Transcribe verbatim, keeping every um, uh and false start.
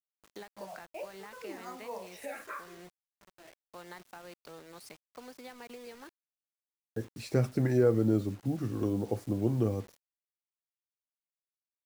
la Coca-Cola que venden es con, con alfabeto, no sé. ¿Cómo se llama el idioma? Ich dachte mir eher, wenn er so blutet oder so eine offene Wunde hat.